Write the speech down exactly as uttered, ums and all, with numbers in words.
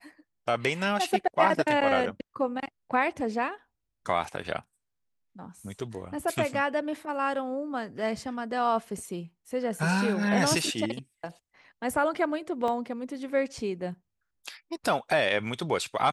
Tá bem na, acho Nessa que quarta pegada temporada. de comé... Quarta já? Quarta já. Nossa. Muito boa. Nessa pegada me falaram uma, é, chama The Office. Você já assistiu? Eu Ah, não assisti assisti. ainda, mas falam que é muito bom, que é muito divertida. Então, é, é muito boa. Tipo, a